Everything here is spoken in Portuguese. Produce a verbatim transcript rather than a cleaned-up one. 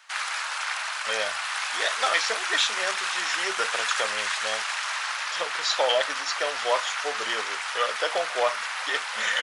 É. E é, não, isso é um investimento de vida praticamente, né? Tem um pessoal lá que diz que é um voto de pobreza. Eu até concordo, porque